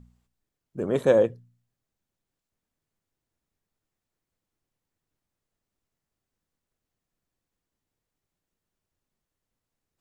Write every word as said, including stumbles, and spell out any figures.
หรือไม่เคย